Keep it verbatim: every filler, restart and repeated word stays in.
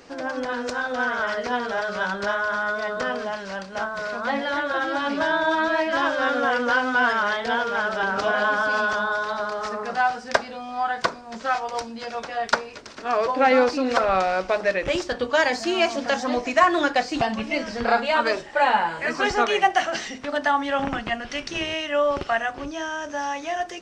Oh, traio unha pandereta. Isto, tocar así é xuntarse a multidão nunha casilla. Diferentes, enrabiados para... Despois aquí cantaba... Eu cantaba a mi unha, ya no te quiero para cuñada, ya no te